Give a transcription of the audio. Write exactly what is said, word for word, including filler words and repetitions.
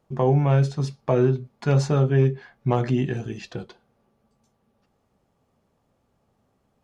Baumeisters Baldassare Maggi errichtet.